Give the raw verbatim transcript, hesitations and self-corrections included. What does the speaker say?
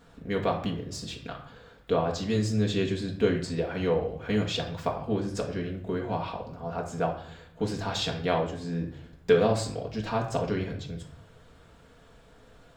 没有办法避免的事情啊，对啊，即便是那些就是对于职涯很有很有想法，或者是早就已经规划好，然后他知道，或是他想要就是得到什么，就是他早就已经很清楚。